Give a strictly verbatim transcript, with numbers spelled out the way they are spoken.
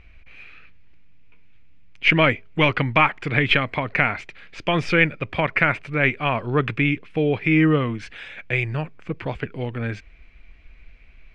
Shemai, welcome back to the H R Podcast. Sponsoring the podcast today are Rugby for Heroes, a not-for-profit organisation